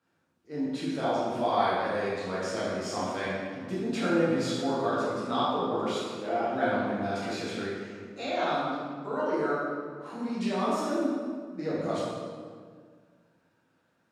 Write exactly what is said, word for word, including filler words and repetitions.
in two thousand five at age like seventy something, didn't turn in his scorecards. It was not the worst yeah. round in Masters history. And earlier, Huey Johnson, the Augusta